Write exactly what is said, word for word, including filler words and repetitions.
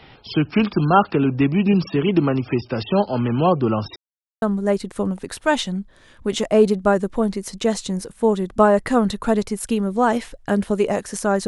Ce culte marque le début d'une série de manifestations en mémoire de l'ancien. Some related forms of expression, which are aided by the pointed suggestions afforded by a current accredited scheme of life and for the exercise